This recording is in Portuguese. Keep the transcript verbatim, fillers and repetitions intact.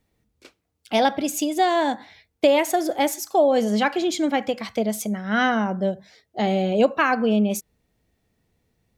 ela precisa ter essas, essas coisas. Já que a gente não vai ter carteira assinada, é, eu pago o I N S S.